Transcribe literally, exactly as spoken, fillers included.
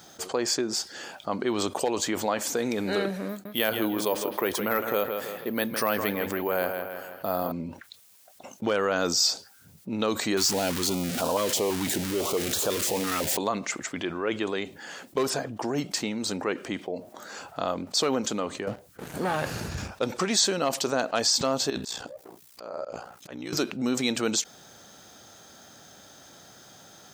places. Um, it was a quality of life thing in that mm-hmm. Yahoo was off at Great America. It meant driving everywhere. Um, whereas Nokia's lab was in Palo Alto. We could walk over to California out for lunch, which we did regularly. Both had great teams and great people. Um, so I went to Nokia. Right. And pretty soon after that, I started... Uh, I knew that moving into industry...